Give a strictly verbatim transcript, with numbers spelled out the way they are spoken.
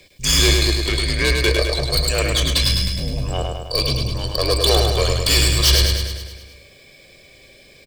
Dire che preferirebbe accompagnare tutti, uno ad uno, alla tomba in piedi docenti.